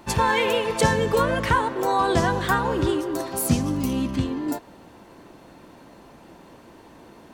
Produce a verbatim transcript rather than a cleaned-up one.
吹，盡管給我兩考驗。